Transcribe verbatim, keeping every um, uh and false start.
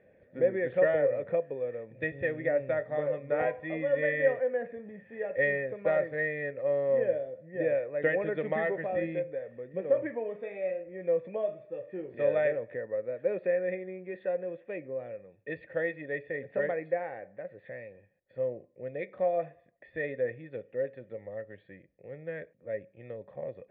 Maybe a couple, a couple of them. They said we gotta start calling but, them Nazis. Well, maybe on M S N B C, I think and somebody, start saying, um, yeah, yeah, yeah like one or two democracy. People probably said that, but, but some people were saying, you know, some other stuff too. So yeah, like, they don't care about that. They were saying that he didn't get shot and it was fake lying on him. It's crazy. They say somebody died. That's a shame. So when they call, say that he's a threat to democracy, wouldn't that, like, you know, cause a